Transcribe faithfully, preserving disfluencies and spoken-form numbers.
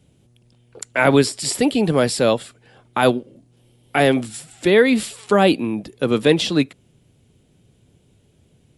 I was just thinking to myself, I, I am very frightened of eventually